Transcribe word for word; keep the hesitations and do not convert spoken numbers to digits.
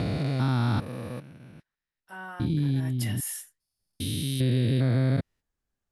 Ah, carachas.